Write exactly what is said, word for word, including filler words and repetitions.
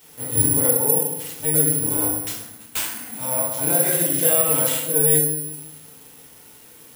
있을 거라고 생각이 듭니다. 아, 갈라디아서 이 장 말씀에